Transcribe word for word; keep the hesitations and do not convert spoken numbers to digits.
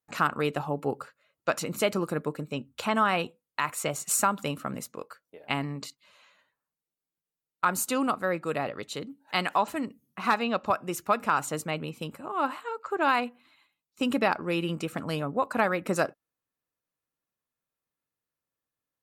can't read the whole book, but to, instead to look at a book and think, can I access something from this book? Yeah. And I'm still not very good at it, Richard. And often having a po- this podcast has made me think, oh, how could I think about reading differently, or what could I read? Because I